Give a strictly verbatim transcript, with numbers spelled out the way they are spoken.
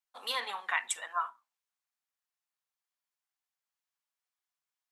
面那种感觉呢？